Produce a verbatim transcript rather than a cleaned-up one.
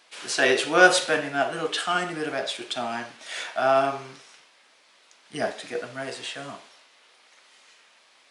To say it's worth spending that little tiny bit of extra time, um, yeah, to get them razor sharp.